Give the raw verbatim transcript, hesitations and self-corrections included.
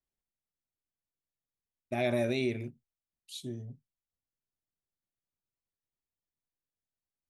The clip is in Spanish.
de agredir. Sí.